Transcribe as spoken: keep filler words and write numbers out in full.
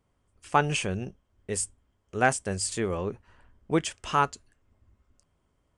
function is less than zero, which part